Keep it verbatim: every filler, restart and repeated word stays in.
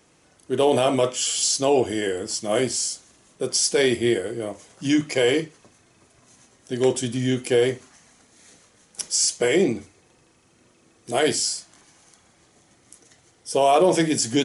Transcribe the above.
We don't have much snow here. It's nice. Let's stay here. You know, U K. They go to the U K. Spain. Nice. So I don't think it's good